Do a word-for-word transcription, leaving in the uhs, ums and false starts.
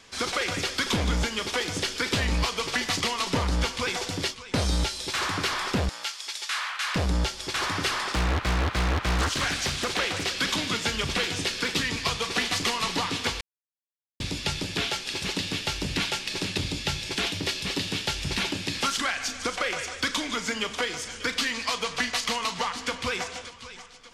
The bass, the cougars in your face. The king of the beat's gonna rock the place. Scratch the bass, the cougars in your face. The king of the beat's gonna rock the The scratch the bass, the cougars in your face. The king of the beat's gonna rock the place.